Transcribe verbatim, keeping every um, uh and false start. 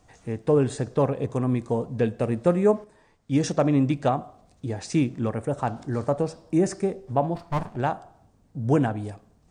eh, todo el sector económico del territorio, y eso también indica, y así lo reflejan los datos, y es que vamos por la buena vía.